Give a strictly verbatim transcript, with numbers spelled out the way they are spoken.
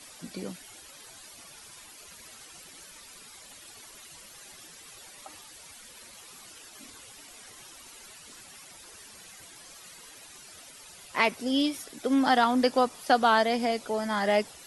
Video. At least तुम around देखो, अब सब आ रहे हैं, कौन आ रहा है,